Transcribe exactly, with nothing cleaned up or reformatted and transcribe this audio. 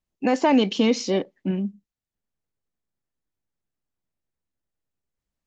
那像你平时，嗯